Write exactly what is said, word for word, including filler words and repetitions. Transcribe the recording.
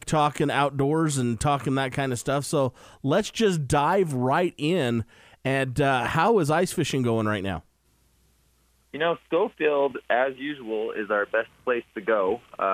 talking outdoors and talking that kind of stuff. So let's just dive right in. And uh, how is ice fishing going right now? You know, Schofield, as usual, is our best place to go. Uh,